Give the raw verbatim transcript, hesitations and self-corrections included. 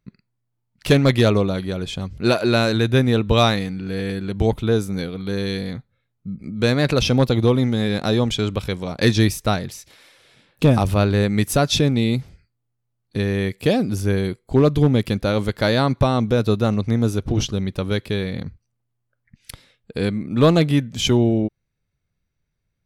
כן מגיע לו להגיע לשם. לדניאל בריין, לברוק לזנר, באמת לשמות הגדולים היום שיש בחברה, איי ג'יי סטיילס. כן. אבל מצד שני, כן, זה כולה דרו מקנטייר, וקיים פעם ב, אתה יודע, נותנים איזה פוש למתאבק, לא נגיד שהוא